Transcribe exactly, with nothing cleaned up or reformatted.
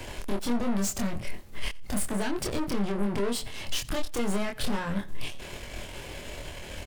im Bundestag. Das gesamte Interview hindurch spricht er sehr klar.